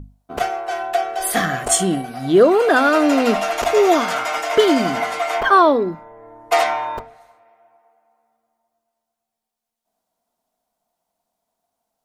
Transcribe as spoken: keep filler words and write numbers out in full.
撒去犹能化碧涛。